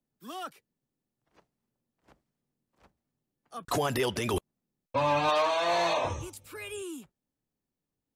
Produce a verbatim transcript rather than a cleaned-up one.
Look! A Quandale Dingle. Oh! It's pretty!